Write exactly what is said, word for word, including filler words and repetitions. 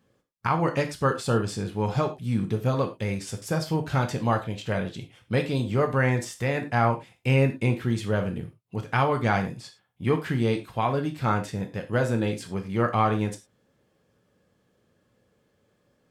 Our expert services will help you develop a successful content marketing strategy, making your brand stand out and increase revenue. With our guidance, you'll create quality content that resonates with your audience